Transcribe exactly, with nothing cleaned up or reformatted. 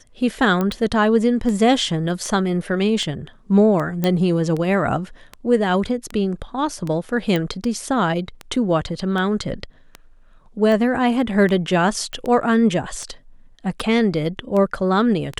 he found that I was in possession of some information, more than he was aware of, without its being possible for him to decide to what it amounted. Whether I had heard a just or unjust, a candid or calumniator